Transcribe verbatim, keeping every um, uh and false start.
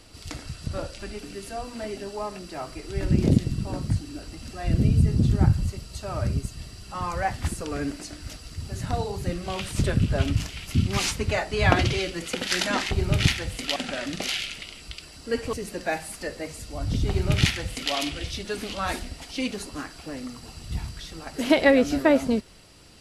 But, but if there's only the one dog, it really is important that they play, and these interactive toys are excellent. There's holes in most of them. Once they get the idea that if they're not, you love this one. Little is the best at this one. She loves this one, but she doesn't like, she doesn't like playing with other dogs. She likes to hit her, is your face new?